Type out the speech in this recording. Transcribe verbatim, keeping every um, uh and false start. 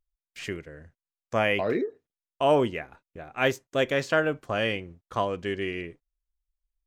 shooter. Like, are you? Oh yeah, yeah. I like I started playing Call of Duty